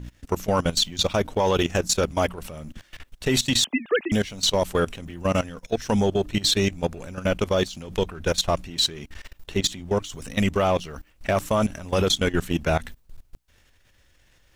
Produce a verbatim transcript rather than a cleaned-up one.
performance, use a high-quality headset microphone. Tasty speech recognition software can be run on your ultra-mobile P C, mobile internet device, notebook, or desktop P C. Tasty works with any browser. Have fun and let us know your feedback.